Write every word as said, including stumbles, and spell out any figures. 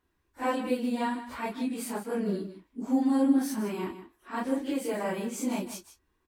कालबेलिया थागिबिसाफोरनि घुमर मोसानाया हादोर गेजेरारि सिनायथि।